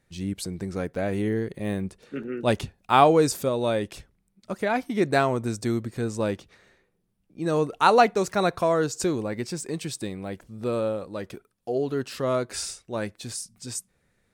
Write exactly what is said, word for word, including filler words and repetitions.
Jeeps and things like that here. And mm-hmm. like, I always felt like, okay, I can get down with this dude because like, you know, I like those kind of cars too. Like, it's just interesting. Like the, like older trucks, like just, just